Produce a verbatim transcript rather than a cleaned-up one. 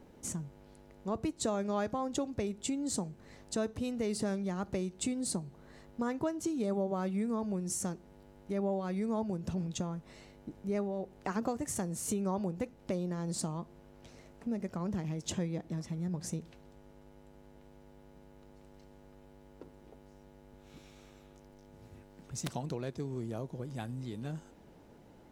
神，我必在外邦中被尊崇，在遍地上也被尊崇。萬軍之耶和華與我們神，耶和華與我們同在。耶和雅各的神是我們的避難所。今日嘅講題係脆弱，有請殷牧師。平時講到咧都會有一個引言啦，